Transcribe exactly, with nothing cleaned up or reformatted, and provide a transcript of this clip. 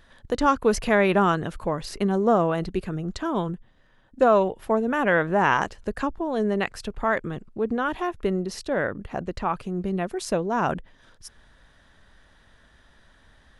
The talk was carried on, of course, in a low and becoming tone, though, for the matter of that, the couple in the next apartment would not have been disturbed had the talking been ever so loud.